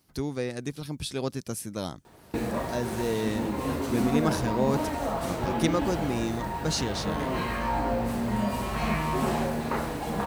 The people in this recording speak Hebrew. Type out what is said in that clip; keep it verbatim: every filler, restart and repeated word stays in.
תו, ועדיף לכם פשוט לראות את הסדרה. אז במילים אחרות, הפרקים הקודמים בשיר שלנו.